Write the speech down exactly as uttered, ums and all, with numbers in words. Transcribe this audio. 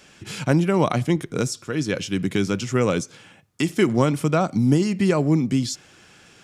And you know what? I think that's crazy actually, because I just realized if it weren't for that, maybe I wouldn't be